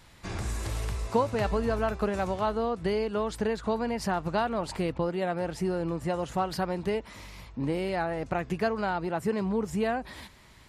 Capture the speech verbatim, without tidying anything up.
COPE ha podido hablar con el abogado de los tres jóvenes afganos que podrían haber sido denunciados falsamente de eh, practicar una violación en Murcia.